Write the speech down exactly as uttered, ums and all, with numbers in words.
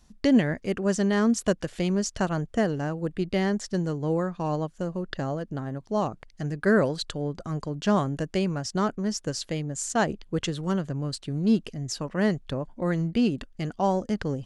dinner, it was announced that the famous Tarantella would be danced in the lower hall of the hotel at nine o'clock, and the girls told Uncle John that they must not miss this famous sight, which is one of the most unique in Sorrento, or indeed in all Italy.